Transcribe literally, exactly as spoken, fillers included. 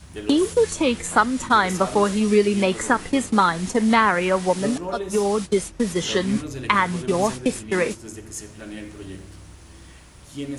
He will take some time before he really makes up his mind to marry a woman of your disposition and your history.